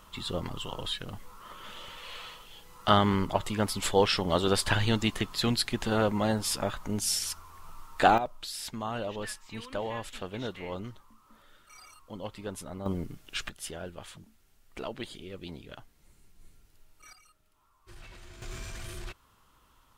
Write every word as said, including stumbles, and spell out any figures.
Die sah mal so aus, ja. Ähm, auch die ganzen Forschungen, also das Tachyon-Detektionsgitter meines Erachtens gab's mal, aber ist nicht dauerhaft verwendet worden. Und auch die ganzen anderen Spezialwaffen, glaube ich, eher weniger.